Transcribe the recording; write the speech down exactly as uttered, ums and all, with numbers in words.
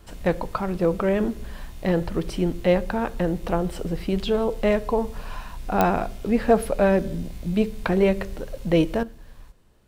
echocardiogram and routine echo and transesophageal echo. Uh, we have a big collect data